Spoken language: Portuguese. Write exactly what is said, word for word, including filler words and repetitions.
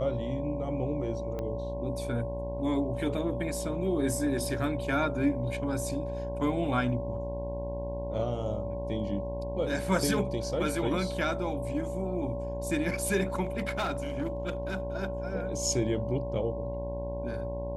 ali na mão mesmo o negócio. Boto fé. O, o que eu tava pensando, esse, esse ranqueado aí, vamos chamar assim, foi online, pô. Ah, entendi. Ué, é, fazer tem, um, tem fazer um ranqueado ao vivo seria, seria complicado, viu? Seria brutal, velho. É.